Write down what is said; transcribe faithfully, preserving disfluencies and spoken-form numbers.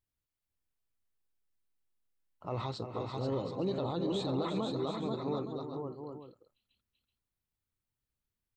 على حسب على حسب اقول لك على حاجه. بص، اللحمه اللحمه اللي هو